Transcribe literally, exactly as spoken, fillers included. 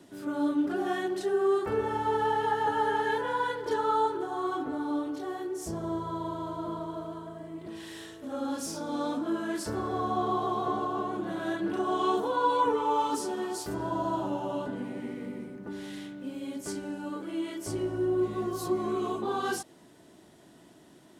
From glen to glen and down the mountain side, the summer's gone and all the roses falling. It's you, it's you, it's you must.